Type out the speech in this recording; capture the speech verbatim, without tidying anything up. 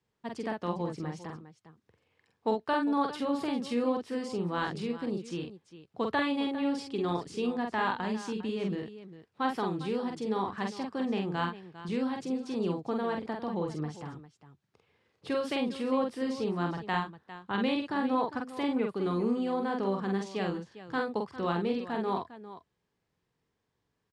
はちだと報じました。北韓の朝鮮中央通信はじゅうくにち、固体燃料式の新型 アイシービーエム ファソンじゅうはちの発射訓練がじゅうはちにちに行われたと報じました。朝鮮中央通信はまた、アメリカの核戦力の運用などを話し合う韓国とアメリカの